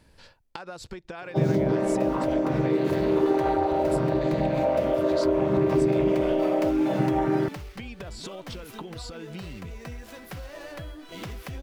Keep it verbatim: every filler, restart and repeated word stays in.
ad aspettare le ragazze, ad aspettare le Vida social con Salvini.